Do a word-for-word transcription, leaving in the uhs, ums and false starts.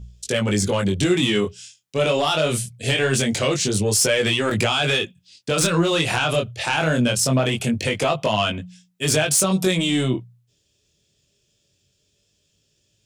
understand what he's going to do to you. But a lot of hitters and coaches will say that you're a guy that doesn't really have a pattern that somebody can pick up on. Is that something you